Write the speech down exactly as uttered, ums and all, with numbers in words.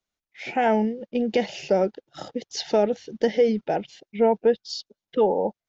Rhawn Ungellog Chwitffordd Deheubarth Roberts Thaw.